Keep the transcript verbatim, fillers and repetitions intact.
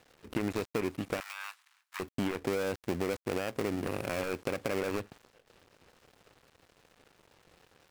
tím, že se dotýkáme věcí, jako je svoboda slova a podobně. A je teda pravda, že